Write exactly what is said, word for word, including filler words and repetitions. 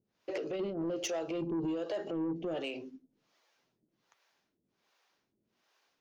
bere aletxoa gehitu diote produktuari.